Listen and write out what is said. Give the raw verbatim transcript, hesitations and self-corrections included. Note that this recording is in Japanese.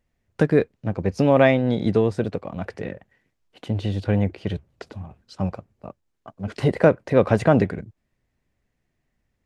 全くなんか別のラインに移動するとかはなくて、一日中鶏肉切るってのは寒かった。あなんか手、手が、手がかじかんでくる。